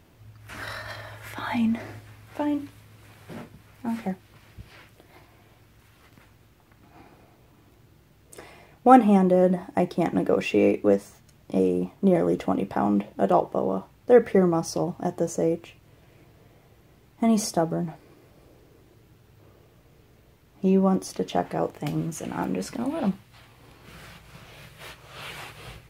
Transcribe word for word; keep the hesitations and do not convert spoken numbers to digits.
Fine. Fine. I don't care. One-handed, I can't negotiate with a nearly twenty pound adult boa. They're pure muscle at this age. And he's stubborn. He wants to check out things, and I'm just going to let him.